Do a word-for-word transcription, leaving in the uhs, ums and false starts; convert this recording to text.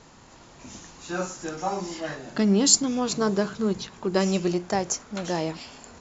Конечно, можно отдохнуть, куда не вылетать, нагая.